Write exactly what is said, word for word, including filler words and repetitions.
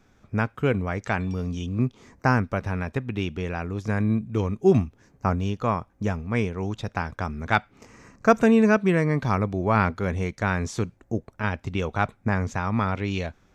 นักเคลื่อนไหวการเมืองหญิงต้านประธานาธิบดีเบลารุสนั้นโดนอุ้มตอนนี้ก็ยังไม่รู้ชะตากรรมนะครับครับตอนนี้นะครับมีรายงานข่าวระบุว่าเกิดเหตุการณ์สุดอุกอาจทีเดียวครับนางสาวมาเรีย